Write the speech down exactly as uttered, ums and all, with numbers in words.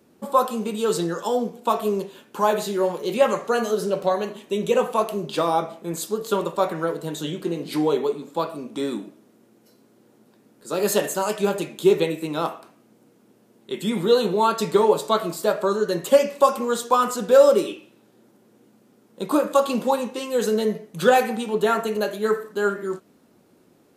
fucking videos in your own fucking privacy, your own. If you have a friend that lives in an apartment, then get a fucking job and split some of the fucking rent with him so you can enjoy what you fucking do. Because like I said, it's not like you have to give anything up. If you really want to go a fucking step further, then take fucking responsibility. And quit fucking pointing fingers and then dragging people down thinking that you're they're you're